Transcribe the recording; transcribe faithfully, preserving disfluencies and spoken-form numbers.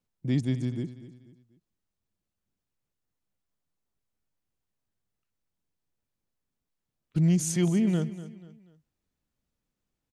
Diz, diz, diz, diz. Penicilina.